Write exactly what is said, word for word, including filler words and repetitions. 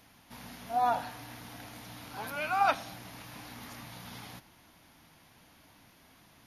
Ah. ¡Vámonos!